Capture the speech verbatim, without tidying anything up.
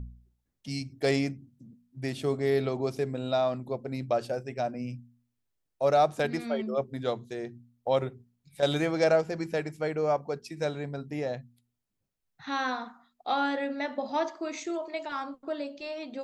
कि कई देशों के लोगों से मिलना, उनको अपनी भाषा सिखानी, और आप सेटिस्फाइड हो हम्म। अपनी जॉब से, और सैलरी वगैरह से भी सेटिस्फाइड हो, आपको अच्छी सैलरी मिलती है। हाँ, और मैं बहुत खुश हूँ अपने काम को लेके, जो